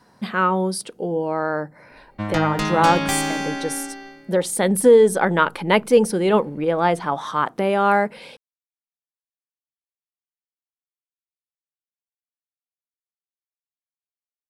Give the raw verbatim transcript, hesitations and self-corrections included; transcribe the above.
housed or they're on drugs and they just, their senses are not connecting, so they don't realize how hot they are.